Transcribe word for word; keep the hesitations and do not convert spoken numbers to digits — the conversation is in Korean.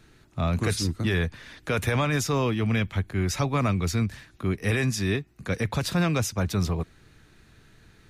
아, 그렇습니까? 그러니까, 예. 그러니까 대만에서 요번에 그 사고가 난 것은 그 엘엔지, 그러니까 액화 천연가스 발전소